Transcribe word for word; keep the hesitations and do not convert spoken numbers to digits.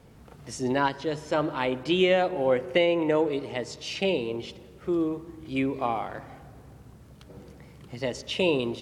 This is not just some idea or thing. No, it has changed who you are. It has changed